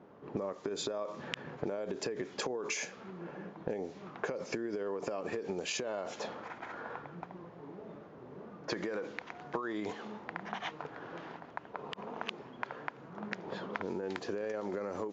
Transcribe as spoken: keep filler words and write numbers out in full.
knock this out, and I had to take a torch and cut through there without hitting the shaft to get it free. And then today I'm gonna hope